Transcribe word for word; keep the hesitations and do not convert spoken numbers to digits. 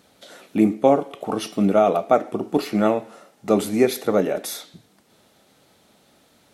L'import correspondrà a la part proporcional dels dies treballats.